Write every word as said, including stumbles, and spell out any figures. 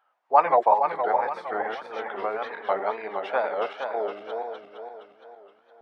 One involved demonstrations promoted by William Church or